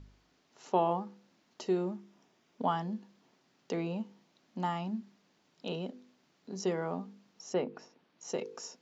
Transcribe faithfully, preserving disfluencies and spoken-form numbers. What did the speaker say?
four, two, one, three, nine, eight, zero, six, six.